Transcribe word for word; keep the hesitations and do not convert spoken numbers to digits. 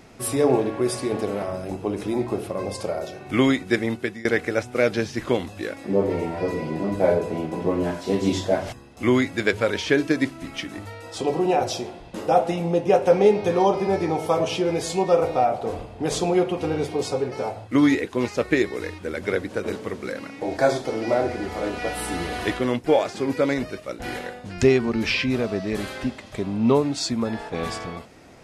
Sia uno di questi entrerà in policlinico e farà una strage. Lui deve impedire che la strage si compia. Va bene, va bene, non credo che Brugnacci agisca. Lui deve fare scelte difficili. Sono Brugnacci. Date immediatamente l'ordine di non far uscire nessuno dal reparto. Mi assumo io tutte le responsabilità. Lui è consapevole della gravità del problema. Ho un caso tra le mani che mi farà impazzire. E che non può assolutamente fallire. Devo riuscire a vedere i tic che non si manifestano.